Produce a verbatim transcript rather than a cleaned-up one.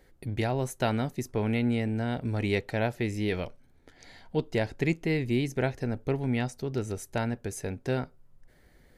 Бяла стана в изпълнение на Мария Карафезиева. От тях трите вие избрахте на първо място да застане песента